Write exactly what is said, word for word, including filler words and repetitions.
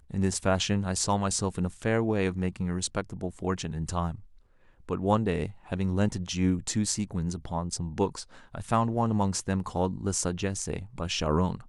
In this fashion, I saw myself in a fair way of making a respectable fortune in time. But one day, having lent a Jew two sequins upon some books, I found one amongst them called Le Sagesse by Charron.